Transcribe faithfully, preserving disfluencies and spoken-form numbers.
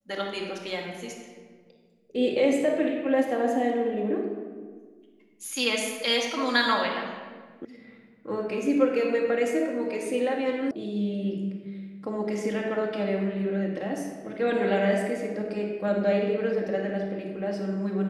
de los libros que ya no existen. ¿Y esta película está basada en un libro? Sí, es, es como una novela. Ok, sí, porque me parece como que sí la habían y como que sí recuerdo que había un libro detrás, porque bueno, la verdad es que siento que cuando hay libros detrás de las películas son muy buenos.